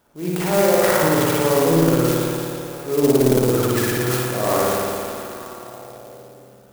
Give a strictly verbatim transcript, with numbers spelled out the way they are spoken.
We cannot push our windows, the windows push our stars.